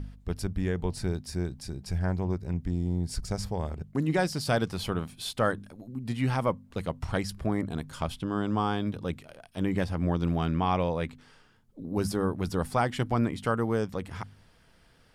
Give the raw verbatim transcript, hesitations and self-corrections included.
but to be able to, to, to, to handle it and be successful at it. When you guys decided to sort of start, did you have a like a price point and a customer in mind? Like, I know you guys have more than one model. Like, was there was there a flagship one that you started with? Like, how